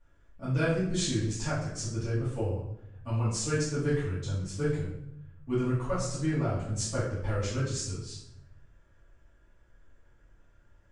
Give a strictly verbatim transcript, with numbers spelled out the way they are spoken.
and there he pursued his tactics of the day before, and went straight to the vicarage and its vicar, with a request to be allowed to inspect the parish registers.